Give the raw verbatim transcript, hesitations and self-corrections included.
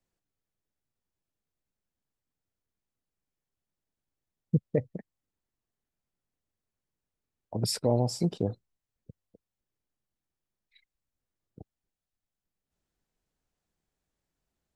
Abi sıkamazsın ki.